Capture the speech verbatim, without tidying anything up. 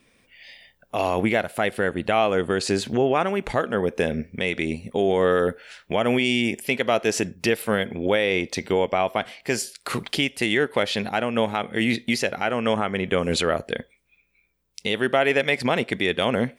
oh, we got to fight for every dollar versus, well, why don't we partner with them maybe? Or why don't we think about this a different way to go about finding? Because Keith, to your question, I don't know how, or you, you said, I don't know how many donors are out there. Everybody that makes money could be a donor.